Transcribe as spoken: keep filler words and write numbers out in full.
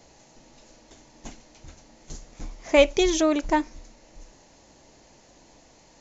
happy жулька